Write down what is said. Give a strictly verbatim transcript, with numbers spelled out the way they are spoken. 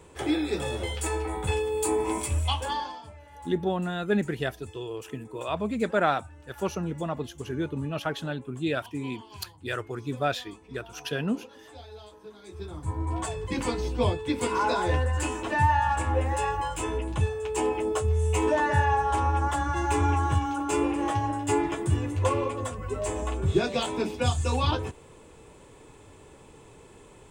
Λοιπόν, δεν υπήρχε αυτό το σκηνικό. Από εκεί και πέρα, εφόσον λοιπόν από τις είκοσι δύο του μηνός άρχισε να λειτουργεί αυτή η αεροπορική βάση για τους ξένους,